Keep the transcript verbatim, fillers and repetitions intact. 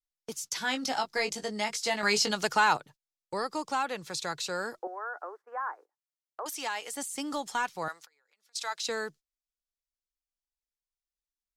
It's time to upgrade to the next generation of the cloud. Oracle Cloud Infrastructure, or O C I. O C I is a single platform for your infrastructure,